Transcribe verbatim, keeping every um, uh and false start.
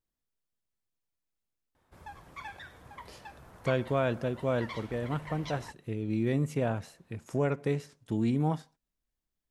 Tal cual, tal cual, porque además cuántas eh, vivencias eh, fuertes tuvimos